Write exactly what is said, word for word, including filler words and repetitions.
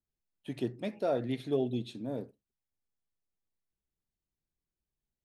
Tüketmek daha lifli olduğu için, evet.